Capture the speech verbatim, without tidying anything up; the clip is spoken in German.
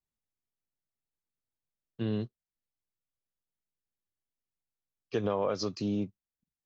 Mhm. Genau, also die